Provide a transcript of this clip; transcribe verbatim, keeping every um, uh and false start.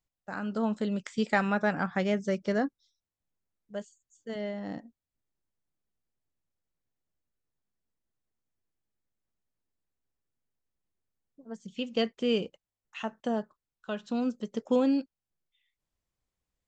عندهم في المكسيك عامة او حاجات زي كده. بس آه، بس في بجد حتى كرتونز بتكون